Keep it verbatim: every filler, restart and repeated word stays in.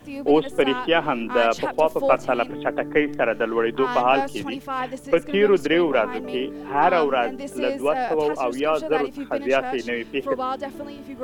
اوس په رښتیا هم د پخوا په پرتله په چټکۍ سره د لوړېدو په حال کې دي. په تېرو دریو ورځو کې هره ورځ له دوه سوه اویا زرو څخه زیاتې نوې پېښې